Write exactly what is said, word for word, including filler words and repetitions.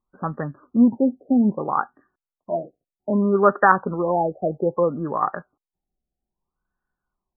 something, you just change a lot. Right. And you look back and realize how different you are.